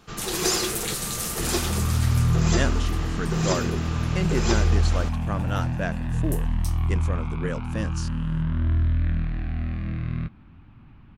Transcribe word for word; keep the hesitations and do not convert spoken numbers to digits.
Now she preferred the garden and did not dislike to promenade back and forth in front of the railed fence.